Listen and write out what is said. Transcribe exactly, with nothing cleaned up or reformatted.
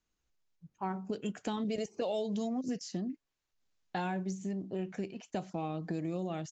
Farklı ırktan birisi olduğumuz için eğer bizim ırkı ilk defa görüyorlarsa